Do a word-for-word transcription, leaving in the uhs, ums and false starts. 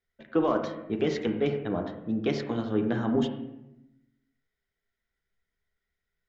Kõvad ja keskel pehmemad ning keskosas võib näha must